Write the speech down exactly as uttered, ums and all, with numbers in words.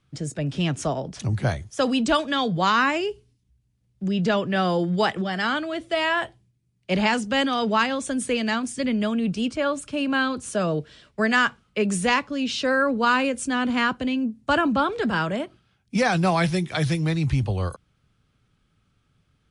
has been canceled. Okay. So we don't know why. We don't know what went on with that. It has been a while since they announced it and no new details came out. So we're not exactly sure why it's not happening, but I'm bummed about it. Yeah, no, I think I think many people are.